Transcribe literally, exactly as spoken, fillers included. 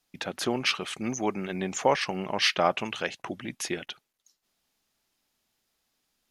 Habilitationsschriften wurden in den Forschungen aus Staat und Recht publiziert.